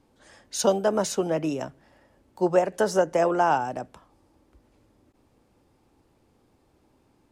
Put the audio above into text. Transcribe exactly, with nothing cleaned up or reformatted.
Són de maçoneria, cobertes de teula àrab.